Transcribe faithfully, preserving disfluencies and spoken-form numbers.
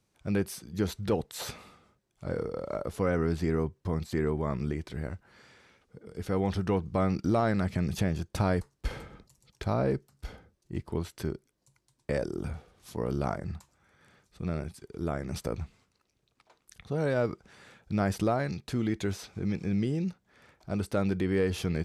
and it's just dots uh, for every zero point zero one liter here. If I want to draw it by line, I can change the type. Type equals to L for a line. So then it's a line instead. So here I have a nice line, two liters in mean, and the standard deviation